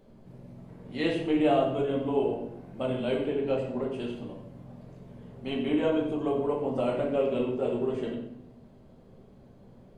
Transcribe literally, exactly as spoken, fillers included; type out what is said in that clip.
Yes media ఆధ్వర్యంలో మరి live telecast కూడా చేస్తున్నాం. మీ మీడియా మిత్రుల్లో కూడా కొంత ఆటంకాలు కలిగితే అది కూడా క్షమి